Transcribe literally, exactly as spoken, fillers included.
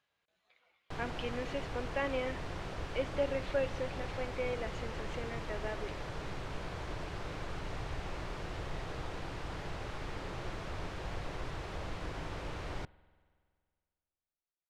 Aunque no es espontánea, este refuerzo es la fuente de la sensación agradable.